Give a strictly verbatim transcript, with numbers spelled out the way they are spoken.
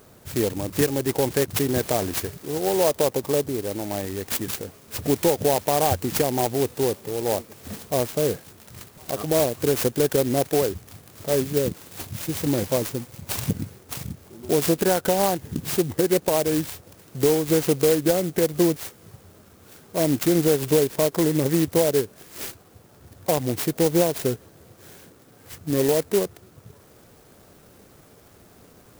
firmă, firmă de confecții metalice. O luat toată clădirea, nu mai există. Cu tot, cu aparate, ce am avut, tot, o luat. Asta e. Acum trebuie să plecăm înapoi. Aici, ce să mai facem? O să treacă ani și mai repare aici. douăzeci și doi de ani pierduți. Am cincizeci și doi, fac luna viitoare. Am muncit o viață. Mi-a luat tot.